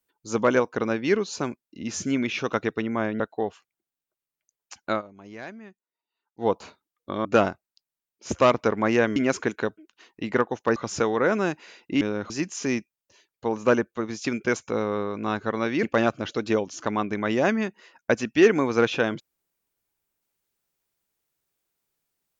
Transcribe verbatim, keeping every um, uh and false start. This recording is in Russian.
заболел коронавирусом, и с ним еще, как я понимаю, игроков э, Майами. Вот, э, да, стартер Майами, несколько игроков по Хосе Урена, и э, позиции сдали позитивный тест э, на коронавирус. Понятно, что делать с командой Майами. А теперь мы возвращаемся